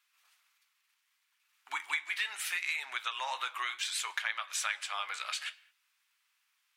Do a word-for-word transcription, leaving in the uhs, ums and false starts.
We, we, we didn't fit in with a lot of the groups that sort of came up at the same time as us.